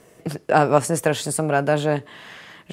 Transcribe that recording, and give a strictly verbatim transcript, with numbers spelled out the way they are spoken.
A vlastne strašne som rada, že